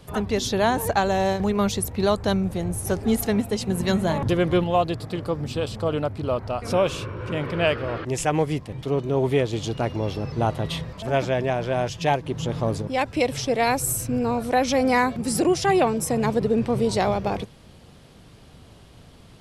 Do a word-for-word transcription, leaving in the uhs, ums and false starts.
Jestem pierwszy raz, ale mój mąż jest pilotem, więc z lotnictwem jesteśmy związani. Gdybym był młody, to tylko bym się szkolił na pilota. Coś pięknego. Niesamowite. Trudno uwierzyć, że tak można latać. Wrażenia, że aż ciarki przechodzą. Ja pierwszy raz, no wrażenia wzruszające nawet bym powiedziała bardzo.